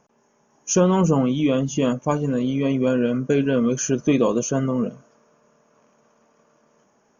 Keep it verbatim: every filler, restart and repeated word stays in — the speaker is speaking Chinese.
山东省沂源县发现的沂源猿人被认为是最早的山东人。